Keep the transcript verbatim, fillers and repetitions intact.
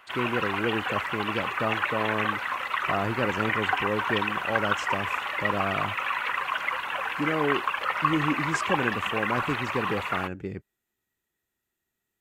game, he had a really tough game. He got dunked on. Uh, he got his ankles broken, all that stuff. But, uh, you know, he, he's coming into form. I think he's going to be a fine N B A